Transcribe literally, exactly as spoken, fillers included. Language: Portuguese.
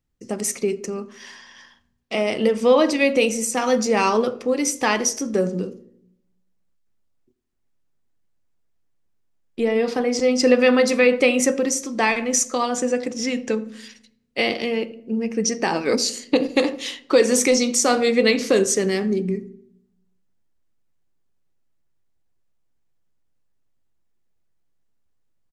Estava escrito, é, levou advertência em sala de aula por estar estudando. E aí eu falei, gente, eu levei uma advertência por estudar na escola, vocês acreditam? É, é inacreditável. Coisas que a gente só vive na infância, né, amiga?